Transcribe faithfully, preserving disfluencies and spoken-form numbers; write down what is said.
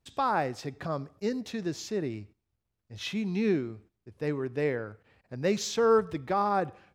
spies had come into the city, and she knew that they were there. And they served the God